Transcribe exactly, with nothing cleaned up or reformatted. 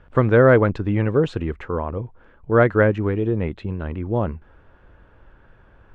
From there I went to the University of Toronto, where I graduated in eighteen ninety-one.